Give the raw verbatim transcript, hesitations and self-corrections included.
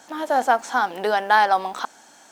น่าจะสักสามเดือนได้แล้วมั้งค่ะ